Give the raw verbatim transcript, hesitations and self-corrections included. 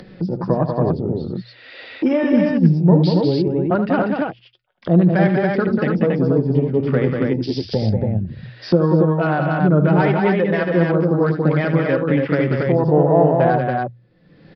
across borders is mostly untouched. And in fact, there are certain things like the digital trade that expand. So, uh, you know, the idea that NAFTA was the worst thing ever, that free trade was horrible, all of that,